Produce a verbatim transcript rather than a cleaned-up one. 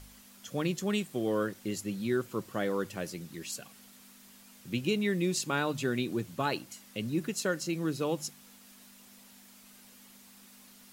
twenty twenty-four is the year for prioritizing yourself. Begin your new smile journey with Byte, and you could start seeing results